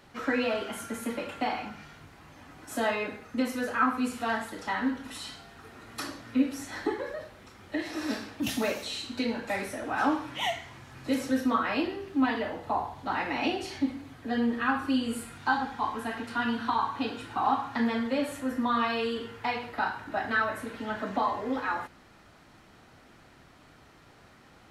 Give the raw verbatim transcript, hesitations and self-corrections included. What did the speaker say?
create a specific thing. So this was Alfie's first attempt, oops, which didn't go so well. This was mine, my little pot that I made. Then Alfie's other pot was like a tiny heart pinch pot, and then this was my egg cup, but now it's looking like a bowl. Alfie.